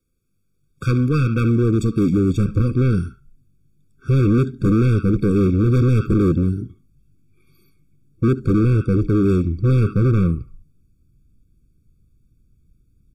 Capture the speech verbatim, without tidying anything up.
คำว่าดำรงสติอยู่เฉพาะหน้าให้นึกถึงหน้าของตัวเองไม่ใช่หน้าคนอื่นนะนึกถึงหน้าของตัวเองหน้าของเรา